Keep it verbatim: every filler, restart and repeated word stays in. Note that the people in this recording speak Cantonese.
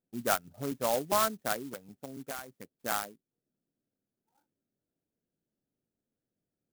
有人去咗灣仔永豐街食齋